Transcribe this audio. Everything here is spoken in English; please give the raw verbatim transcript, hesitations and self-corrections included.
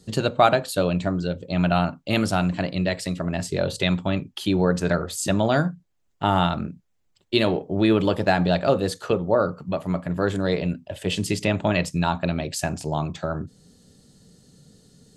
to the product. So in terms of Amazon, Amazon kind of indexing from an S E O standpoint, keywords that are similar, um, you know, we would look at that and be like, oh, this could work. But from a conversion rate and efficiency standpoint, it's not going to make sense long-term